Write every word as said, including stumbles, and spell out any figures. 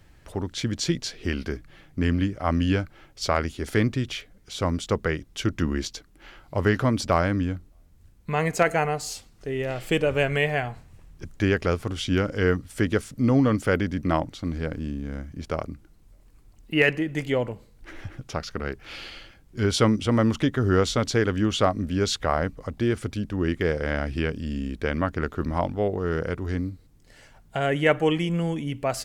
produktivitetshelte, nemlig Amir Salih Effendic, som står bag Todoist. Og velkommen til dig, Amir. Mange tak, Anders. Det er fedt at være med her. Det er jeg glad for, du siger. Fik jeg nogenlunde fat i dit navn sådan her i, i starten? Ja, det, det gjorde du. Tak skal du have. Som, som man måske kan høre, så taler vi jo sammen via Skype, og det er fordi, du ikke er her i Danmark eller København. Hvor øh, er du henne? Uh, jeg bor lige nu i Barcelona.